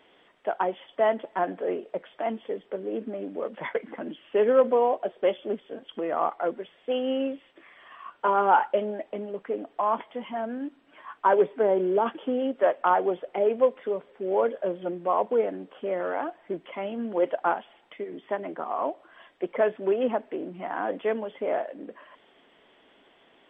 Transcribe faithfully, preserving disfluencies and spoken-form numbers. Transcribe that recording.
that I spent, and the expenses, believe me, were very considerable, especially since we are overseas, uh, in, in looking after him. I was very lucky that I was able to afford a Zimbabwean carer who came with us to Senegal, because we have been here. Jim was here